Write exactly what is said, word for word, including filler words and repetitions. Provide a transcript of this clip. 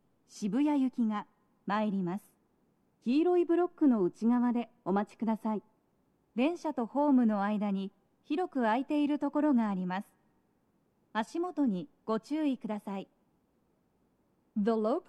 渋谷行きが参ります。黄色いブロックの内側でお待ちください。電車とホームの間に広く空いているところがあります。足元にご注意ください。The local